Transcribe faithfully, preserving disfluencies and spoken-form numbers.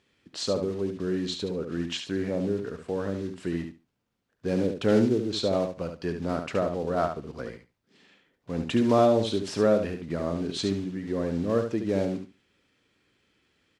southerly breeze till it reached three hundred or four hundred feet. Then it turned to the south, but did not travel rapidly. When two miles of thread had gone, it seemed to be going north again,